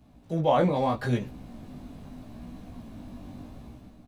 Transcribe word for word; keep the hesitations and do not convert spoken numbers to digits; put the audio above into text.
กูบอกให้มึงเอามาคืน